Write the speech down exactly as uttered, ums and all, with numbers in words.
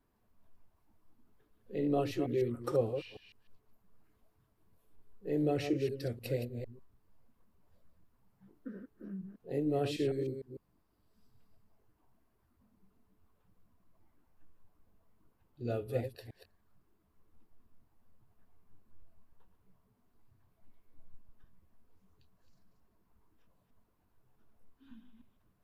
אין משהו לרכוש, אין משהו לתקן, אין משהו להיאבק.